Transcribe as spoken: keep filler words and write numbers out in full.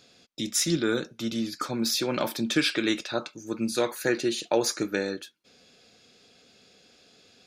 Die Ziele, die die Kommission auf den Tisch gelegt hat, wurden sorgfältig ausgewählt.